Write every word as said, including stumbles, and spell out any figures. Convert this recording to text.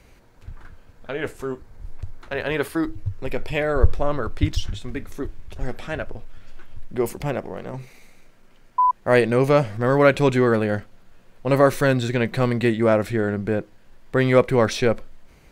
I need a fruit. I need, I need a fruit, like a pear or a plum or a peach or some big fruit, or a pineapple. Go for pineapple right now. Alright, Nova, remember what I told you earlier. One of our friends is going to come and get you out of here in a bit. Bring you up to our ship.